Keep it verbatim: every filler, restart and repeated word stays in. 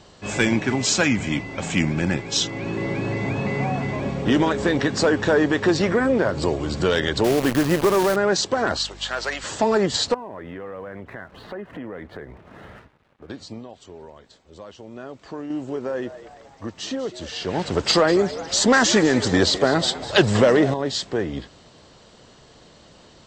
Think it'll save you a few minutes. You might think it's okay because your granddad's always doing it, or because you've got a Renault Espace, which has a five-star Euro N C A P safety rating. But it's not all right, as I shall now prove with a gratuitous shot of a train smashing into the Espace at very high speed.